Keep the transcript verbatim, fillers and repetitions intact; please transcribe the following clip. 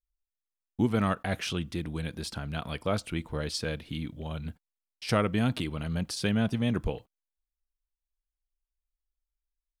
Wout van Aert actually did win it this time, not like last week where I said he won Strade Bianche when I meant to say Mathieu van der Poel.